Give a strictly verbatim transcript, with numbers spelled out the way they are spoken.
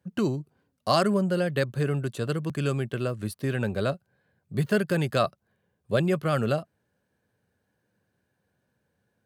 చుట్టూ ఆరు వందల డబ్బై రెండు చదరపు కిలోమీటర్ల విస్తీర్ణంగల భితర్కనికా వన్యప్రాణుల